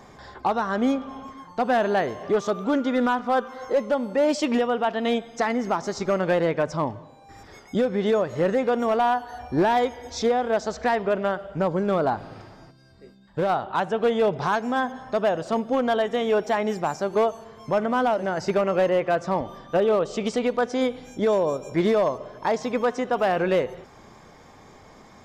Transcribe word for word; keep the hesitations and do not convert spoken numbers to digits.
अब हामी तपाईहरुलाई यो सद्गुण टिभी मार्फत एकदम बेसिक लेभलबाट नै चाइनिज भाषा सिकाउन गइरहेका छौं। यो भिडियो हेर्दै गर्नु होला, लाइक, शेयर र सब्स्क्राइब गर्न नभुल्नु होला। र आजको यो भागमा तपाईहरु सम्पूर्णलाई चाहिँ यो चाइनिज भाषाको वर्णमालाहरु सिकाउन गइरहेका छौं। र यो सिकिसकेपछि यो भिडियो आइसकेपछि तपाईहरुले